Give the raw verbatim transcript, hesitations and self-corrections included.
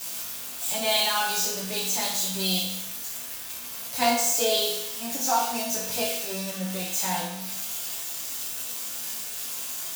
And then obviously the Big Ten should be Penn State. Kentuckians a pick being in the Big Ten.